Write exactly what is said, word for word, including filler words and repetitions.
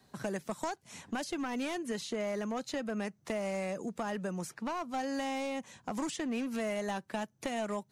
אך לפחות מה שמעניין זה שלמרות שבאמת הוא פעל במוסקבה, אבל עברו שנים ולהקת רוק